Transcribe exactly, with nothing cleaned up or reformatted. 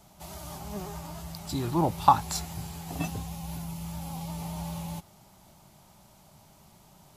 See, there's little pots.